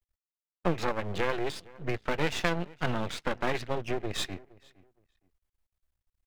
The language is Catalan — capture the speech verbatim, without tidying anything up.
Els evangelis difereixen en els detalls del judici.